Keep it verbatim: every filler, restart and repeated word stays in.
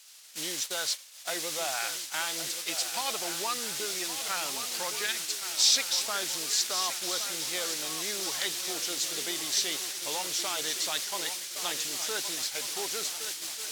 news desk over there, and it's part of a one billion pound project, six thousand staff working here in a new headquarters for the B B C alongside its iconic nineteen thirties headquarters.